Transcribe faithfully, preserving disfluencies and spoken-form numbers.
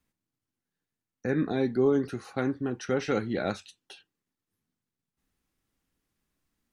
Am I going to find my treasure? he asked.